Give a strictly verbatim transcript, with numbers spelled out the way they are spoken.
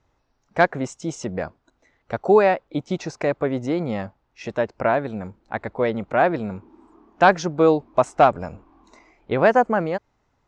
Как вести себя? Какое этическое поведение считать правильным, а какое неправильным, также был поставлен. И в этот момент